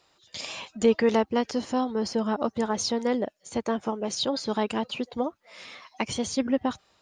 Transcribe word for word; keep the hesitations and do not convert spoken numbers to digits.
Dès que la plateforme sera opérationnelle, cette information sera gratuitement accessible partout.